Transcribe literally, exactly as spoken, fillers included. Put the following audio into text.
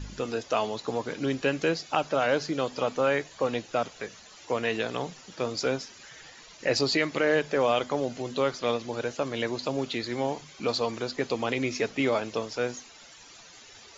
donde estábamos, como que no intentes atraer, sino trata de conectarte con ella, ¿no? Entonces, eso siempre te va a dar como un punto extra. A las mujeres también les gusta muchísimo los hombres que toman iniciativa, entonces